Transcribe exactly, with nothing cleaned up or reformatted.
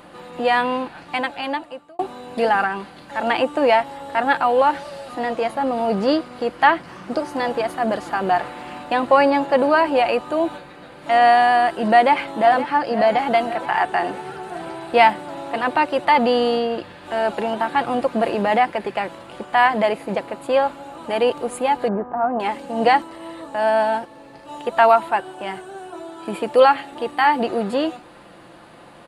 yang enak-enak itu dilarang. Karena itu ya, karena Allah senantiasa menguji kita untuk senantiasa bersabar. Yang poin yang kedua yaitu e, ibadah dalam hal ibadah dan ketaatan. Ya, kenapa kita diperintahkan untuk beribadah ketika kita dari sejak kecil, dari usia tujuh tahunnya hingga e, kita wafat ya. Disitulah kita diuji